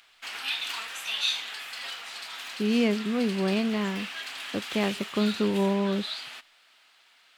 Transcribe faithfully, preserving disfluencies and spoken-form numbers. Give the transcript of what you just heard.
Sí, es muy buena lo que hace con su voz.